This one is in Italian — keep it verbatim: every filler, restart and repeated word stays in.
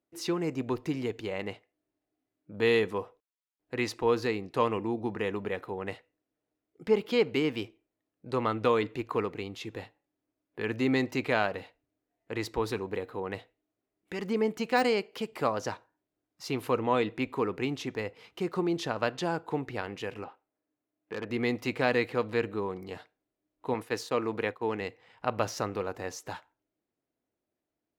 di bottiglie piene. «Bevo», rispose in tono lugubre l'ubriacone. «Perché bevi?» domandò il Piccolo Principe. «Per dimenticare», rispose l'ubriacone. «Per dimenticare che cosa?» si informò il Piccolo Principe, che cominciava già a compiangerlo. «Per dimenticare che ho vergogna», confessò l'ubriacone abbassando la testa.